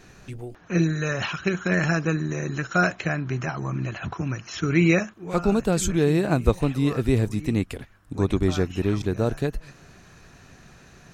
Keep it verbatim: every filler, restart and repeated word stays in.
الحقيقة هذا اللقاء كان بدعوة من الحكومة السورية. حكومة سوريا أن ذخندي أذي هفدي تنكر قدو بيجاك دريج لداركت